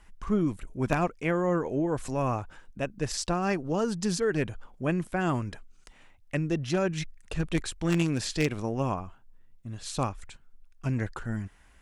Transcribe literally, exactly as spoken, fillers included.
proved without error or flaw that the sty was deserted when found, and the judge kept explaining the state of the law in a soft undercurrent.